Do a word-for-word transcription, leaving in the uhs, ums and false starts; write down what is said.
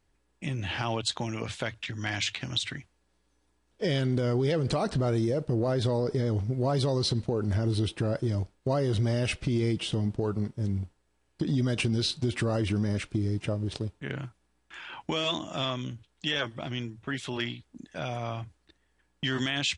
in how it's going to affect your mash chemistry. And uh, we haven't talked about it yet, but why is all you know, why is all this important? How does this drive? You know, why is mash pH so important? And you mentioned this this drives your mash pH, obviously. Yeah. Well, um, yeah. I mean, briefly, uh, your mash